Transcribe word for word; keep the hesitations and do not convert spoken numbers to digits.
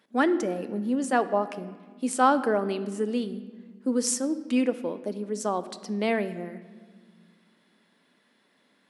One day, when he was out walking, he saw a girl named Zélie, who was so beautiful that he resolved to marry her.